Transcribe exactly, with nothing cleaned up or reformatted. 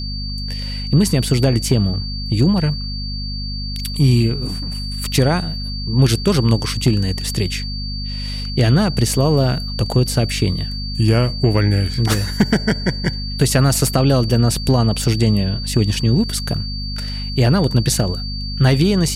И мы с ней обсуждали тему юмора. И вчера мы же тоже много шутили на этой встрече. И она прислала такое сообщение. Я увольняюсь. Да. То есть она составляла для нас план обсуждения сегодняшнего выпуска. И она вот написала: навеяно